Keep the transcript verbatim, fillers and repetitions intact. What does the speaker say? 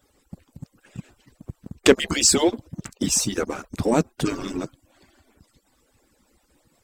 Camille Brissot, ici, là-bas, droite.